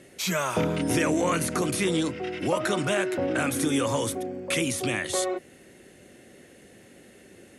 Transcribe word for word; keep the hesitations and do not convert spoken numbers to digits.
Cha, their words continue. Welcome back. I'm still your host, K-Smash.